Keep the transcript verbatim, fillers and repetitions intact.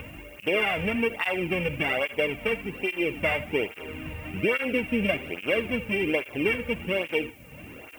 There are a number of items on the ballot that affect the city of South Florida. During this election, residents will elect political candidates